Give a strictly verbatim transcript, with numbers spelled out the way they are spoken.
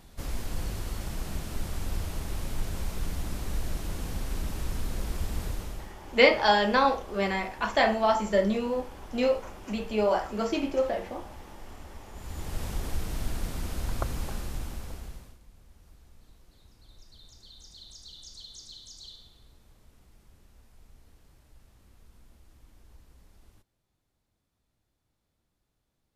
Then uh now when I after I move house is the new new B T O what? You got see B T O flat before?